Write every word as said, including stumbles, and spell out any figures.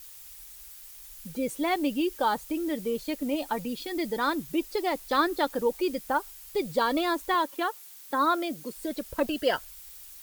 जिसलै मिगी कास्टिंग निर्देशक ने आडीशन दे दरान बिच्च गै चानचक्क रोकी दित्ता ते जाने आस्तै आखेआ तां में गुस्से च फटी पेआ।